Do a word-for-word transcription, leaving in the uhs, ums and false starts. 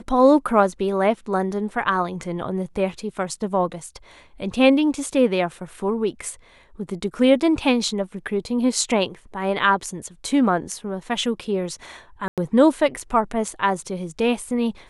Apollo Crosbie left London for Allington on the thirty-first of August, intending to stay there for four weeks, with the declared intention of recruiting his strength by an absence of two months from official cares, and with no fixed purpose as to his destiny